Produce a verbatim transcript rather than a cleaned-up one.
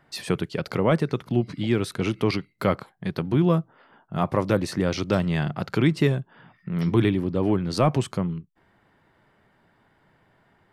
все-таки открывать этот клуб, и расскажи тоже, как это было, оправдались ли ожидания открытия, были ли вы довольны запуском?